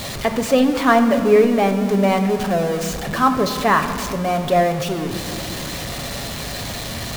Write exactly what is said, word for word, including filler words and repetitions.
At the same time that weary men demand repose, accomplished facts demand guarantees.